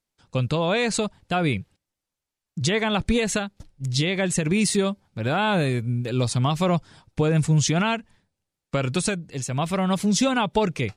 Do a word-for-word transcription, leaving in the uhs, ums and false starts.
Con todo eso, está bien. Llegan las piezas, llega el servicio, ¿verdad? Los semáforos pueden funcionar, pero entonces el semáforo no funciona. ¿Por qué?